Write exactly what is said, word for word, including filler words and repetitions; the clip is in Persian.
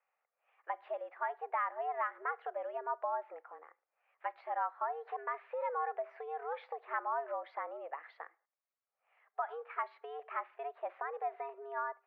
و کلیدهایی که درهای رحمت رو به روی ما باز میکنن و چراغ‌هایی که مسیر ما رو به سوی رشد و کمال روشنی میبخشن. با این تشبیه تصویر کسانی به ذهن میاد